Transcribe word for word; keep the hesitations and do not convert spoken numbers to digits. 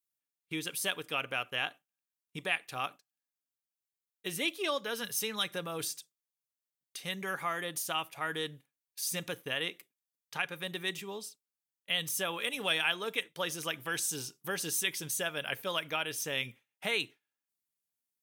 He was upset with God about that. He backtalked. Ezekiel doesn't seem like the most tender-hearted, soft-hearted, sympathetic type of individuals. And so anyway, I look at places like verses verses six and seven. I feel like God is saying, hey,